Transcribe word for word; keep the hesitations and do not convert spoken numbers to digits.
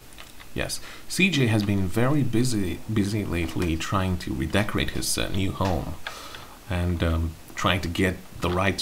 Yes, C J has been very busy busy lately trying to redecorate his uh, new home and um, trying to get the right